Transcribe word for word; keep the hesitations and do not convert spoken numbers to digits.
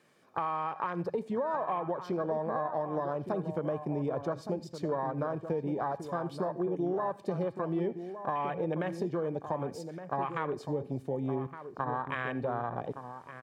Uh, and if you are uh, watching along uh, online, thank you for making the adjustments to our nine thirty uh, time slot. We would love to hear from you uh, in the message or in the comments uh, how it's working for you. Uh, and uh,